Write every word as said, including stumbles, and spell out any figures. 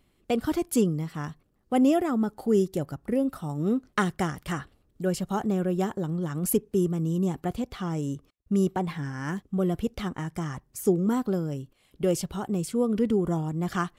เป็นข้อเท็จจริงนะคะวันนี้เรามาคุยเกี่ยวกับเรื่องของอากาศค่ะโดยเฉพาะในระยะหลังๆสิบปีมานี้เนี่ยประเทศไทยมีปัญหามลพิษทางอากาศสูงมากเลยโดยเฉพาะในช่วงฤดูร้อนนะคะ